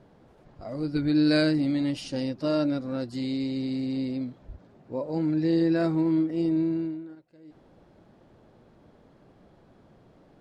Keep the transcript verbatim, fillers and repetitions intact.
أعوذ بالله من الشيطان الرجيم وأملي لهم إن